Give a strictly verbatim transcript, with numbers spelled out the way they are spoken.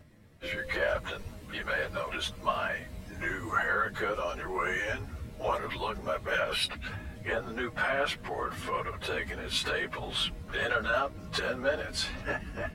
Mister Captain, you may have noticed my new haircut on your way in. Wanted to look my best. Getting the new passport photo taken at Staples. In and out in ten minutes.